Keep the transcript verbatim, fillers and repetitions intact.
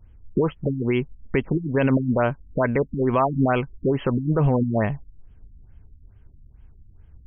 ਉਸ ਦਾ ਵੀ ਪਿਛਲੇ ਜਨਮਾਂ ਦਾ ਸਾਡੇ ਪਰਿਵਾਰ ਨਾਲ ਕੋਈ ਸੰਬੰਧ ਹੋਣਾ ਹੈ।